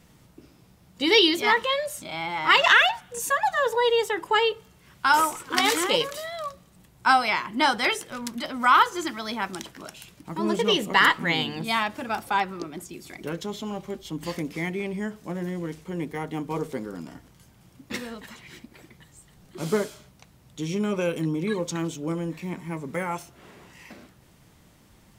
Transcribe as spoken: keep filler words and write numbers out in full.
Do they use yeah. markings? Yeah. I, I, some of those ladies are quite oh, landscaped. I don't know. Oh, yeah. No, there's, uh, Roz doesn't really have much bush. Oh, look at these bat rings. Yeah, I put about five of them in Steve's drink. Did I tell someone to put some fucking candy in here? Why didn't anybody put any goddamn Butterfinger in there? I bet, did you know that in medieval times women can't have a bath?